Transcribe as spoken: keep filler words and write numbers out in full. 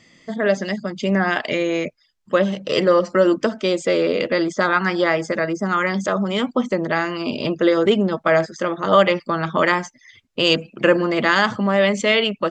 las relaciones con China, eh, pues eh, los productos que se realizaban allá y se realizan ahora en Estados Unidos, pues tendrán eh, empleo digno para sus trabajadores, con las horas eh, remuneradas como deben ser y pues